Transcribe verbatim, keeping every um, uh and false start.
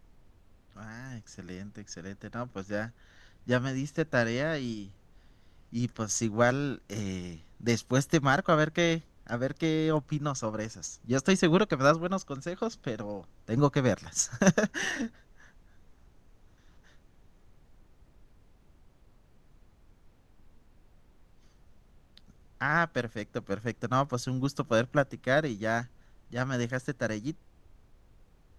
Ah, excelente, excelente. No, pues ya, ya me diste tarea y, y pues igual eh, después te marco a ver qué, a ver qué opino sobre esas. Yo estoy seguro que me das buenos consejos, pero tengo que verlas. Ah, perfecto, perfecto. No, pues un gusto poder platicar y ya, ya me dejaste tarellita